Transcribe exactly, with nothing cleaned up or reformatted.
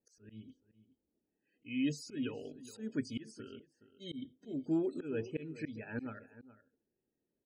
此意。于四友虽不及此，亦不孤乐天之言耳。